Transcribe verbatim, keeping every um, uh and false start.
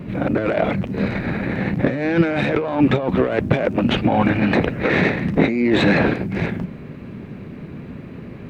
Found that out. And I had a long talk with Wright Patman this morning, and he's uh,